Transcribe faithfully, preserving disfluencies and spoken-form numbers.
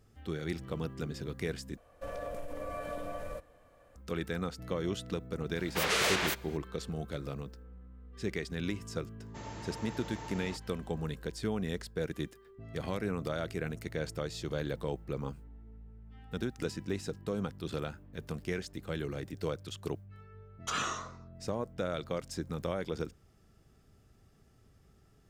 ja vilka mõtlemisega Kerstit. Olid ennast ka just lõppenud erisaate publiku hulka smuugeldanud. See käis neil lihtsalt, sest mitu tükki neist on kommunikatsioonieksperdid ja harjunud ajakirjanike käest asju välja kauplema. Nad ütlesid lihtsalt toimetusele, et on Kersti Kaljulaidi toetusgrupp. Saate ajal kartsid nad aeglaselt